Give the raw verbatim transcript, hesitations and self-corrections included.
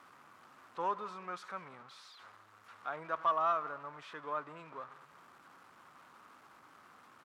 todos os meus caminhos. Ainda a palavra não me chegou à língua,